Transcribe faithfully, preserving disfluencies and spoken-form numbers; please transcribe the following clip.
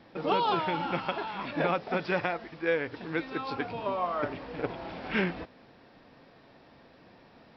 Such a, not, not such a happy day for Mister Chicken.